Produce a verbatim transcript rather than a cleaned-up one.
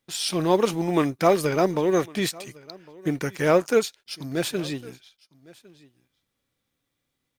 són obres monumentals de gran valor artístic, mentre que altres són més senzilles.